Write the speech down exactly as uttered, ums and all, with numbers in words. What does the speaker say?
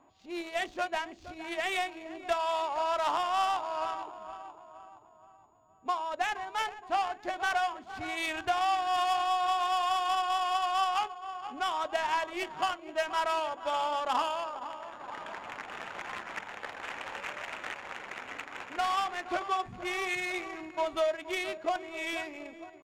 شیعه شدن شیعه این دارها. مادر من تا که مرا شیر داد ناد علی خوانده مرا بارها. نام تو گفتیم بزرگی کنیم